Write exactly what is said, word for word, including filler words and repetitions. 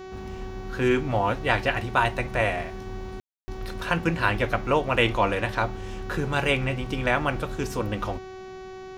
คือหมออยากจะอธิบายตั้งแต่ขั้นพื้นฐานเกี่ยวกับโรคมะเร็งก่อนเลยนะครับคือมะเร็งเนี่ยจริงๆแล้วมันก็คือส่วนหนึ่งของ